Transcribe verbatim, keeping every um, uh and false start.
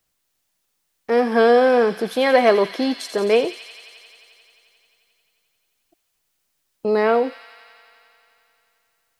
Aham, tu tinha da Hello Kitty também? Não?